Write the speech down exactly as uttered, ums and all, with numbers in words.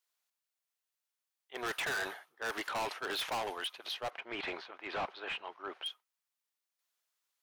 In return, Garvey called for his followers to disrupt meetings of these oppositional groups.